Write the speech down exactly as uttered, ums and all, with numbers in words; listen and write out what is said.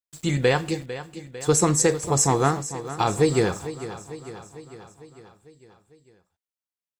Spielberg, soixante-sept trois cent vingt à Veyer.